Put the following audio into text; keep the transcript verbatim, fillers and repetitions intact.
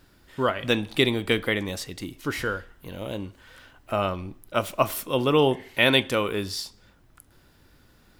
right, than getting a good grade in the S A T. For sure. You know, and um, a, a, a little anecdote is